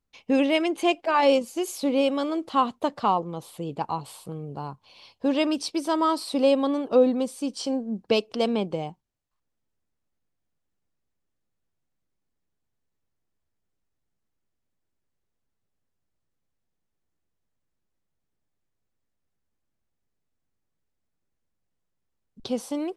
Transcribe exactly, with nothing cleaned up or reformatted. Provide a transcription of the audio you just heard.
Hürrem'in tek gayesi Süleyman'ın tahta kalmasıydı aslında. Hürrem hiçbir zaman Süleyman'ın ölmesi için beklemedi. Kesinlikle